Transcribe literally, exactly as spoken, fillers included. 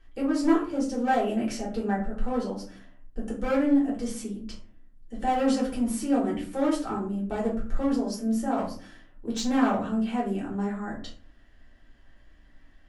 It was not his delay in accepting my proposals, but the burden of deceit, the fetters of concealment forced on me by the proposals themselves, which now hung heavy on my heart.